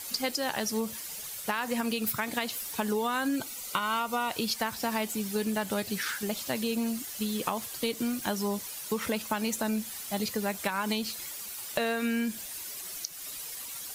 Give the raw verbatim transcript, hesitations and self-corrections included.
hätte. Also klar, sie haben gegen Frankreich verloren, aber ich dachte halt, sie würden da deutlich schlechter gegen die auftreten. Also so schlecht fand ich es dann ehrlich gesagt gar nicht. Ähm,